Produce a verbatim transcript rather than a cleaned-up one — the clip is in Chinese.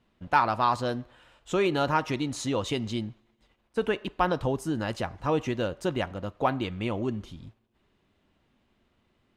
很大的发生，所以呢，他决定持有现金。这对一般的投资人来讲，他会觉得这两个的关联没有问题。